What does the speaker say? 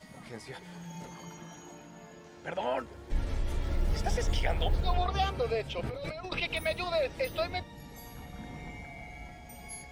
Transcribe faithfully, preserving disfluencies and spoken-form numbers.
Urgencia. Perdón. ¿Estás esquiando? Estoy bordeando, de hecho, pero me urge que me ayudes. Estoy metido.